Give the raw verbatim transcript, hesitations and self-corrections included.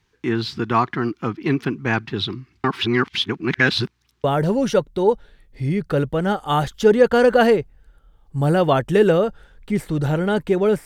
is the doctrine of infant baptism. वाढवू शकतो ही कल्पना आश्चर्यकारक आहे. मला वाटलेलं की सुधारणा केवळ